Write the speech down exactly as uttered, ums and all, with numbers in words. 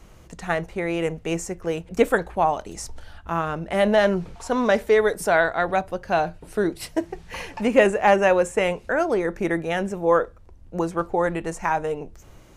the time period and basically different qualities. Um, and then some of my favorites are, are replica fruit because as I was saying earlier, Peter Gansevoort was recorded as having